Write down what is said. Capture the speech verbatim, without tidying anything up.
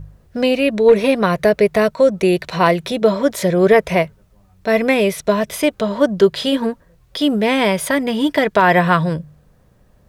मेरे बूढ़े माता पिता को देखभाल की बहुत ज़रूरत है पर मैं इस बात से बहुत दुखी हूँ कि मैं ऐसा नहीं कर पा रहा हूँ।